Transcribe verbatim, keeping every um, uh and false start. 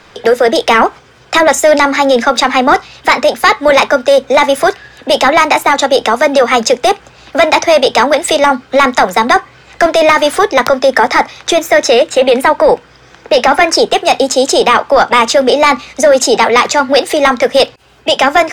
Đối với bị cáo, theo luật sư năm hai nghìn không trăm hai mươi mốt, Vạn Thịnh Phát mua lại công ty Lavifood, bị cáo Lan đã giao cho bị cáo Vân điều hành trực tiếp. Vân đã thuê bị cáo Nguyễn Phi Long làm tổng giám đốc. Công ty Lavifood là công ty có thật, chuyên sơ chế, chế biến rau củ. Bị cáo Vân chỉ tiếp nhận ý chí chỉ đạo của bà Trương Mỹ Lan rồi chỉ đạo lại cho Nguyễn Phi Long thực hiện. Bị cáo Vân